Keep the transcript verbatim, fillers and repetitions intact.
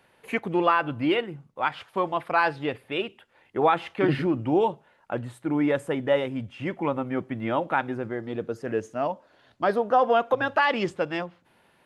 fico do lado dele, eu acho que foi uma frase de efeito, eu acho que ajudou a destruir essa ideia ridícula, na minha opinião, camisa vermelha para a seleção. Mas o Galvão é comentarista, né?